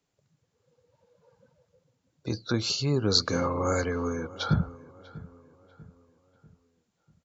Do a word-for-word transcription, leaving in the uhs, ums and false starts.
петухи разговаривают